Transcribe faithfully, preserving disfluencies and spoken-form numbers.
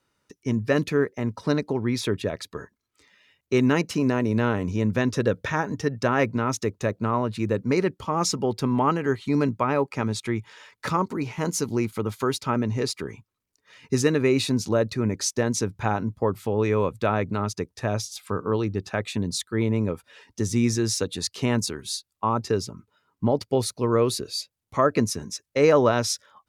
inventor, and clinical research expert. In nineteen ninety-nine, he invented a patented diagnostic technology that made it possible to monitor human biochemistry comprehensively for the first time in history. His innovations led to an extensive patent portfolio of diagnostic tests for early detection and screening of diseases such as cancers, autism, multiple sclerosis, Parkinson's, A L S,